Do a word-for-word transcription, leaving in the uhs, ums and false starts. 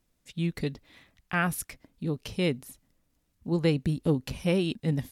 If you could ask your kids, will they be okay in the